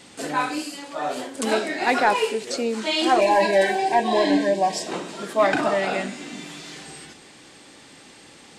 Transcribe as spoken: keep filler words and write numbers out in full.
I got fifteen. I had a lot here. I had more than her last time before I cut it again.